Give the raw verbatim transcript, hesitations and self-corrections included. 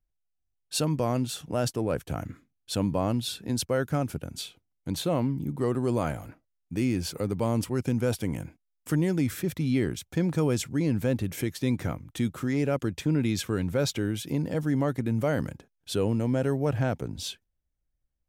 Some bonds last a lifetime, some bonds inspire confidence, and some you grow to rely on. These are the bonds worth investing in. For nearly fifty years, PIMCO has reinvented fixed income to create opportunities for investors in every market environment. So no matter what happens,